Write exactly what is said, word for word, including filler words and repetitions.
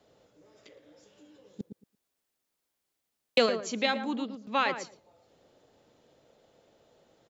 Тебя будут звать.